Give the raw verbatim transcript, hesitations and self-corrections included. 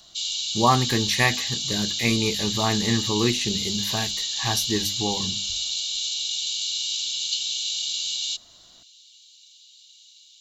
One can check that any affine involution in fact has this form.